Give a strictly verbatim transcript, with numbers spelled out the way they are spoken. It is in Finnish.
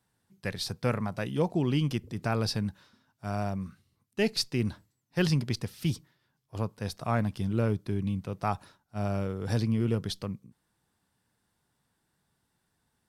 Twitterissä törmätä. Joku linkitti tällaisen ähm, tekstin, helsinki piste fi osoitteesta ainakin löytyy, niin tota, äh, Helsingin yliopiston